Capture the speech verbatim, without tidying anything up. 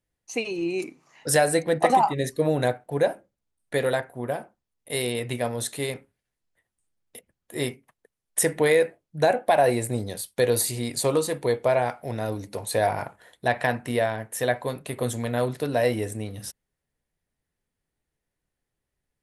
Sí, O sea, haz de o cuenta que sea, tienes como una cura, pero la cura, eh, digamos que eh, se puede dar para diez niños, pero si solo se puede para un adulto, o sea, la cantidad se la con- que consumen adultos es la de diez niños.